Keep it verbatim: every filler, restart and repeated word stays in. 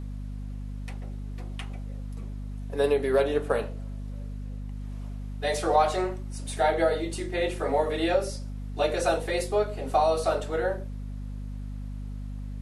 and then it'll be ready to print. Thanks for watching. Subscribe to our YouTube page for more videos. Like us on Facebook and follow us on Twitter.